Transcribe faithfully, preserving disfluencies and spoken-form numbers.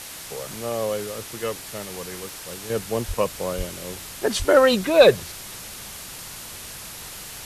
for? No, I, I forgot kind of what he looks like. He had one pup boy, I know. That's very good.